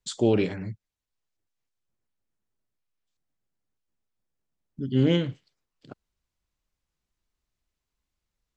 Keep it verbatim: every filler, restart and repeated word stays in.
سكور يعني. مم.